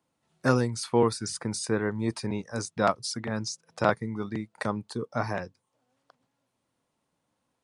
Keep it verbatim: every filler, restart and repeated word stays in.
Elling's forces consider mutiny as doubts against attacking the League come to a head.